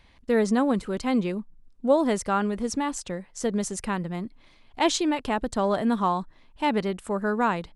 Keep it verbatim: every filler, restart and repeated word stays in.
"There is no one to attend you. Wool has gone with his master," said Missus Condiment, as she met Capitola in the hall, habited for her ride.